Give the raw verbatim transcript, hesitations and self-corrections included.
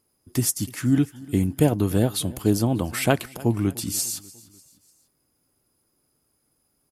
testicule et une paire d'ovaires sont présents dans chaque proglottis.